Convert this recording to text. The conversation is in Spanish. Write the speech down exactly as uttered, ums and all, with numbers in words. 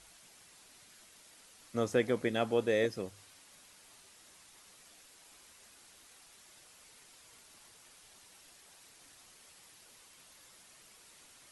No sé qué opinas vos de eso.